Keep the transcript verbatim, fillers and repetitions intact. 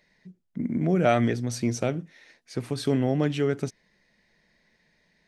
morar mesmo assim, sabe? Se eu fosse um nômade, eu ia estar